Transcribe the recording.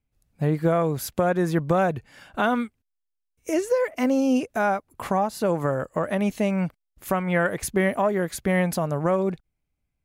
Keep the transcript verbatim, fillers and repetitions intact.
There you go. Spud is your bud. Um, is there any uh, crossover or anything from your experience, all your experience on the road,